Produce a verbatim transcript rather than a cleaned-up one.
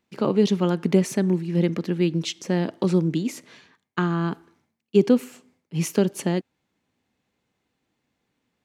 ověřovala, kde se mluví v Harry Potterově jedničce o zombies a je to v historce,